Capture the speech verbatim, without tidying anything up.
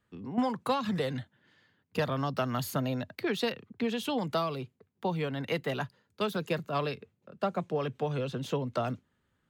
mun kahden kerran otannassa, niin kyllä se, kyllä se suunta oli pohjoinen etelä. Toisella kertaa oli takapuoli pohjoisen suuntaan